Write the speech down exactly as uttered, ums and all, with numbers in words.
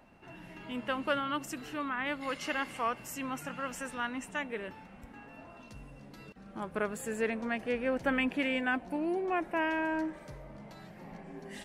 Então, quando eu não consigo filmar, eu vou tirar fotos e mostrar pra vocês lá no Instagram. Ó, pra vocês verem como é que eu também queria ir na Puma, tá?